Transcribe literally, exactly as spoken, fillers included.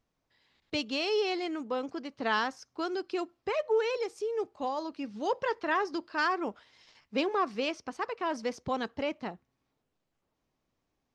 Peguei ele no banco de trás. Quando que eu pego ele assim no colo, que vou para trás do carro, vem uma vespa. Sabe aquelas vespona preta?